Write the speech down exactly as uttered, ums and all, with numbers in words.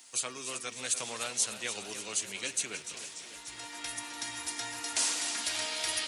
Saludos de Ernesto Morán, Santiago Burgos y Miguel Chiverto.